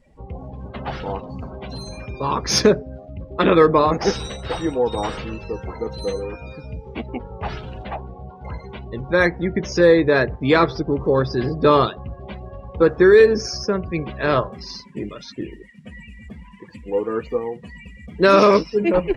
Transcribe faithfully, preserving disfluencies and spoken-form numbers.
Box. Another box. A few more boxes, that's, that's better. In fact, you could say that the obstacle course is done. But there is something else we must do. Explode ourselves? No. No.